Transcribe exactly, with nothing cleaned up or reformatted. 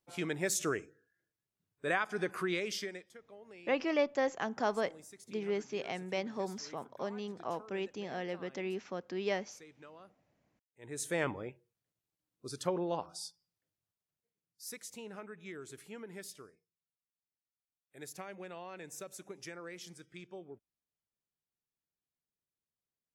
human history. That after the creation, it took only... Regulators uncovered literacy and banned Holmes from owning or operating a laboratory for two years. Noah and his family was a total loss. sixteen hundred years of human history. And as time went on and subsequent generations of people were